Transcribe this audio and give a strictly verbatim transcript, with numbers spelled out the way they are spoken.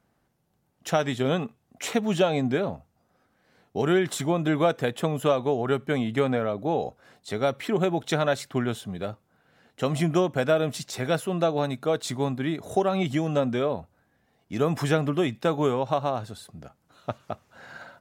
차디, 저는 최 부장인데요. 월요일 직원들과 대청소하고 월요병 이겨내라고 제가 피로회복제 하나씩 돌렸습니다. 점심도 배달음식 제가 쏜다고 하니까 직원들이 호랑이 기운 난대요. 이런 부장들도 있다고요. 하하 하셨습니다.